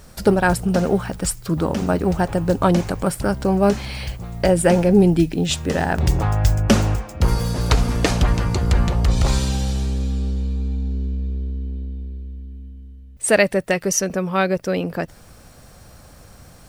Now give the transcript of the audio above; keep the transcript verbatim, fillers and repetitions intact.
tudom rá azt mondani, ó, hát ezt tudom, vagy ó, hát ebben annyi tapasztalatom van, ez engem mindig inspirál. Szeretettel köszöntöm hallgatóinkat!